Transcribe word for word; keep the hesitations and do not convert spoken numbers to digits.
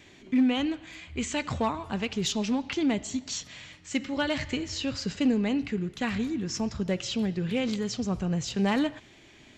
humaine et s'accroît avec les changements climatiques. C'est pour alerter sur ce phénomène que le C A R I, le Centre d'action et de réalisations internationales,